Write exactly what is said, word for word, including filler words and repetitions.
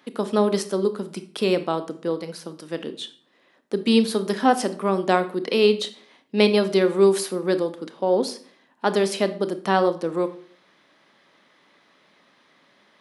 Chekhov noticed the look of decay about the buildings of the village. The beams of the huts had grown dark with age, many of their roofs were riddled with holes, others had but the tile of the roof.